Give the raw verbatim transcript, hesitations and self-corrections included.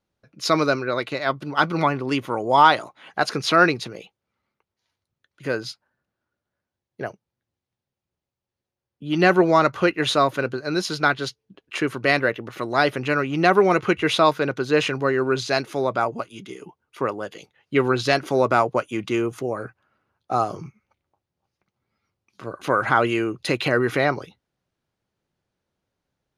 Some of them are like, "Hey, I've been I've been wanting to leave for a while." That's concerning to me because, you know, you never wanna put yourself in a po and this is not just true for band directing, but for life in general. You never wanna put yourself in a position where you're resentful about what you do for a living. You're resentful about what you do for, um for for how you take care of your family.